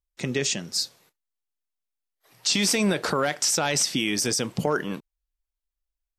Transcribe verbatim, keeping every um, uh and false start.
Conditions. Choosing the correct size fuse is important